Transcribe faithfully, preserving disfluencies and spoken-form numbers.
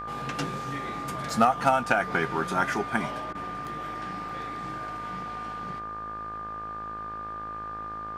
It's not contact paper, it's actual paint.